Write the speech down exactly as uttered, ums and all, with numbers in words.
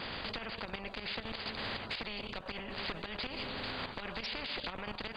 minister of communications Shri Kapil Sibal जी और विशेष आमंत्रित